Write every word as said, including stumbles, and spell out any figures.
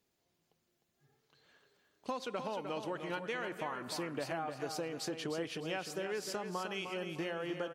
Closer to home, those working on dairy farms seem to have the same situation. Yes, there is some money in dairy, but